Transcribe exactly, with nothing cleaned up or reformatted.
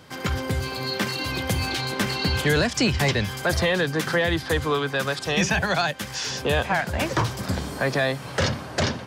You're a lefty, Hayden. Left-handed. The creative people are with their left hand. Is that right? Yeah. Apparently. OK.